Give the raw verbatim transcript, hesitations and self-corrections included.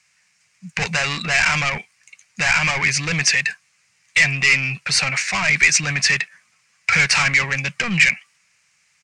but their their ammo their ammo is limited, and in Persona five it's limited per time you're in the dungeon.